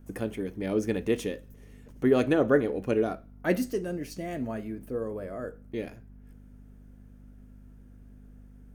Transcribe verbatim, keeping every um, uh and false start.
the country with me. I was going to ditch it. But you're like, no, bring it. We'll put it up. I just didn't understand why you would throw away art. Yeah.